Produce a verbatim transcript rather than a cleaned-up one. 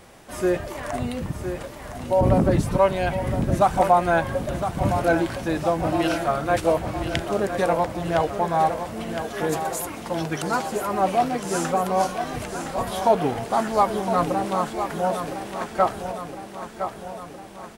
I po lewej stronie zachowane relikty domu mieszkalnego, który pierwotnie miał ponad kondygnację, a na zamek wjeżdżano od wschodu. Tam była główna brama, most,